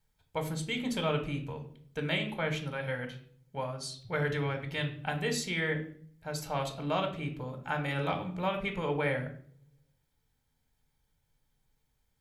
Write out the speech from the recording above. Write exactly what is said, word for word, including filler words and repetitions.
But from speaking to a lot of people, the main question that I heard was, where do I begin? And this year has taught a lot of people and made a lot, a lot of people aware